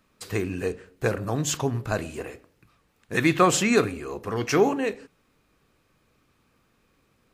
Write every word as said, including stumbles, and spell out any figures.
stelle per non scomparire. Evitò Sirio, Procione